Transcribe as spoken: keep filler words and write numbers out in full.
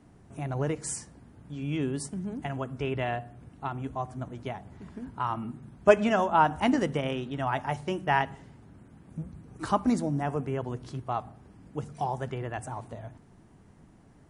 analytics you use mm-hmm. and what data um, you ultimately get. Mm-hmm. um, but, you know, uh, end of the day, you know, I, I think that companies will never be able to keep up with all the data that's out there.